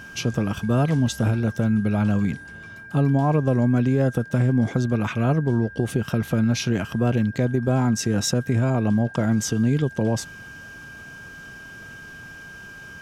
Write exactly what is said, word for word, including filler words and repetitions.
نشرة الأخبار مستهلة بالعناوين. المعارضة العمالية تتهم حزب الأحرار بالوقوف خلف نشر أخبار كاذبة عن سياساتها على موقع صيني للتواصل